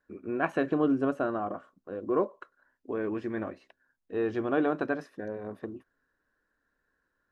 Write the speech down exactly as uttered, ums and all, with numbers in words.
من احسن اتنين مودلز مثلا انا اعرف جروك و- وجيميناي. آه، جيميناي لو انت دارس في في